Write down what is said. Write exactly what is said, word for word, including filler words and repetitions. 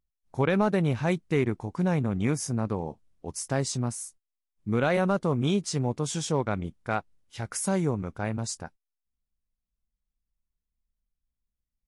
これまでに入っている国内のニュースなどをお伝えします。村山と三市元首相がみっか、ひゃくさいを迎えました。